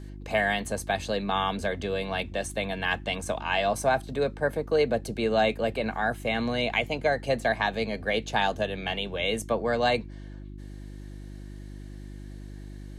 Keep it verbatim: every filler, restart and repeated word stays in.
parents, especially moms, are doing like this thing and that thing, so I also have to do it perfectly. But to be like, like in our family, I think our kids are having a great childhood in many ways, but we're like